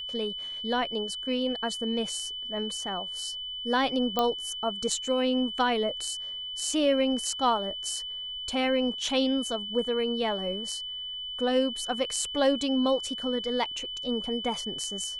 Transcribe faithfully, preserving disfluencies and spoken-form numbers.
swiftly, lightning's green as the mists themselves. Lightning bolts of destroying violets, searing scarlets, tearing chains of withering yellows, globes of exploding multicolored electric incandescences.